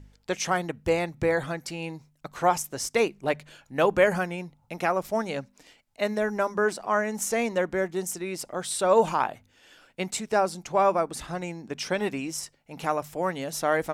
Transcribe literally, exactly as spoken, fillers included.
they're trying to ban bear hunting across the state, like no bear hunting in California. And their numbers are insane. Their bear densities are so high. In two thousand twelve, I was hunting the Trinities in California. Sorry if I'm